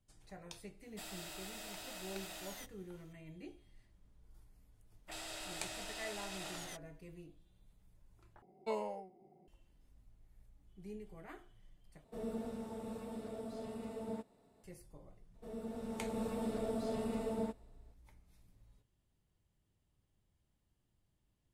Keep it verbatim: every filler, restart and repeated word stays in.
చాలా శక్తిని ఇస్తుంది. కివీ గోల్డ్ పోషక విలువలు ఉన్నాయండి. పుచ్చకాయ లాగా ఉంటుంది కదా కివీ, దీన్ని కూడా చేసుకోవాలి.